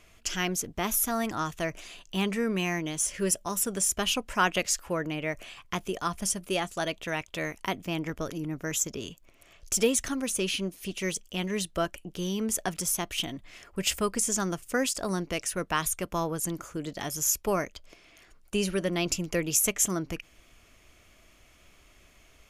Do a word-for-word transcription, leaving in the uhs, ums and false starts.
Times best-selling author Andrew Marinis, who is also the Special Projects Coordinator at the Office of the Athletic Director at Vanderbilt University. Today's conversation features Andrew's book, Games of Deception, which focuses on the first Olympics where basketball was included as a sport. These were the nineteen thirty-six Olympics.